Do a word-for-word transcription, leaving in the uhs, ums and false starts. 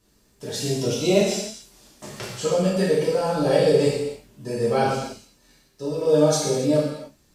trescientos diez, solamente le queda la L D de Deval. Todo lo demás que venía